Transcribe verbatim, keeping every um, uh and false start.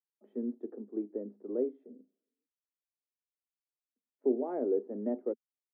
options to complete the installation. For wireless and network